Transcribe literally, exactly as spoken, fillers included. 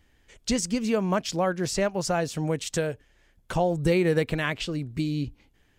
just gives you a much larger sample size from which to cull data that can actually be